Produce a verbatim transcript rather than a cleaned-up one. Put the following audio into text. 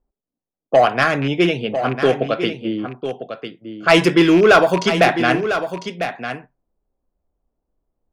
ก่อนหน้านี้ก็ยังเห็นทำตัวปกติดีทำตัวปกติดีใครจะไปรู้ล่ะว่าเขาคิดแบบนั้นรู้ล่ะว่าเขาคิดแบบนั้น